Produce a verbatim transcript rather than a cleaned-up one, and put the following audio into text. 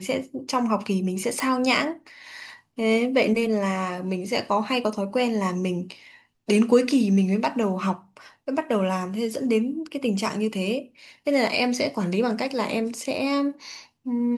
sẽ trong học kỳ mình sẽ sao nhãng. Thế vậy nên là mình sẽ có hay có thói quen là mình đến cuối kỳ mình mới bắt đầu học, mới bắt đầu làm, thế dẫn đến cái tình trạng như thế. Thế nên là em sẽ quản lý bằng cách là em sẽ